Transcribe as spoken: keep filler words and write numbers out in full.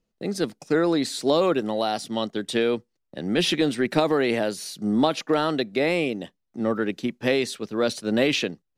things have clearly slowed in the last month or two, and Michigan's recovery has much ground to gain in order to keep pace with the rest of the nation.